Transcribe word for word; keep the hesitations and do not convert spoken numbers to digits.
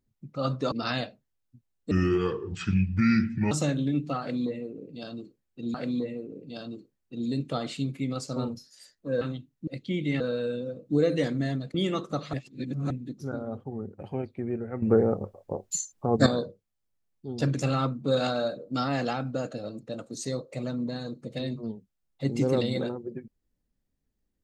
تقضي معاه آه، في البيت مثلا اللي انت اللي يعني اللي, اللي يعني اللي انتوا عايشين فيه مثلا. آه، يعني اكيد يعني آه، ولاد عمامك مين اكتر حد بتحب لا، أخوي أخوي الكبير يحب أقعد معه. آه، مم. تحب تلعب آه، معاه العاب بقى تنافسيه والكلام ده انت فاهم. مم. حته نلعب العيله. نلعب